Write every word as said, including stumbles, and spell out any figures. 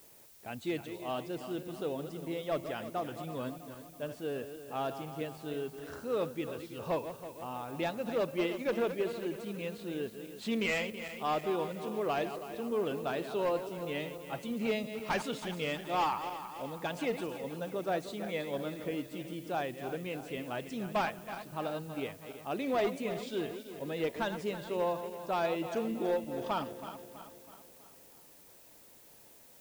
感谢主啊！这是不是我们今天要讲到的经文？但是啊，今天是特别的时候啊，两个特别，一个特别是今年是新年啊，对我们中国来中国人来说，今年啊，今天还是新年，是吧？我们感谢主，我们能够在新年，我们可以聚集在主的面前来敬拜，是他的恩典啊。另外一件事，我们也看见说，在中国武汉。